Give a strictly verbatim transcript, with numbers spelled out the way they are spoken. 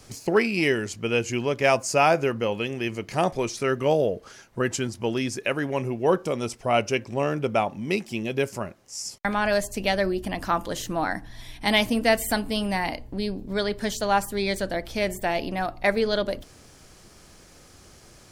Three years, but as you look outside their building, they've accomplished their goal. Richens believes everyone who worked on this project learned about making a difference. Our motto is together we can accomplish more. And I think that's something that we really pushed the last three years with our kids, that, you know, every little bit